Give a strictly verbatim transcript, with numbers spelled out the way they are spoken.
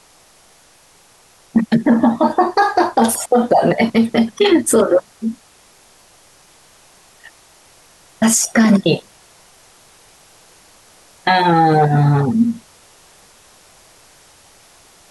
そうだね。そうだ。確かに。うーん。